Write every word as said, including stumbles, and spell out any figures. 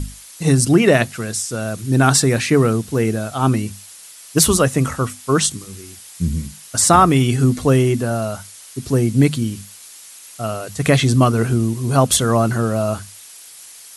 his lead actress, uh, Minase Yashiro, who played uh, Ami, this was, I think, her first movie. Mm-hmm. Asami, who played uh, who played Miki, uh, Takeshi's mother, who who helps her on her uh,